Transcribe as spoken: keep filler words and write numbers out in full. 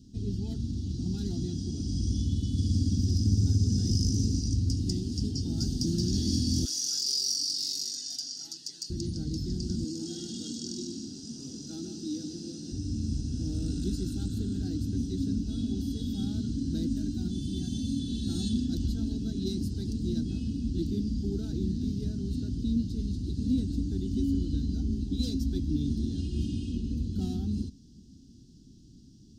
Is what हमारे audience को बताओ। ये गाड़ी के अंदर उन्होंने पर्सनली काम किया हुआ है और जिस हिसाब से मेरा एक्सपेक्टेशन था उससे फार बेटर काम किया है। काम अच्छा होगा ये एक्सपेक्ट किया था, लेकिन पूरा इंटीरियर उसका थीम चेंज इतनी अच्छी तरीके से हो जाएगा ये एक्सपेक्ट नहीं किया। काम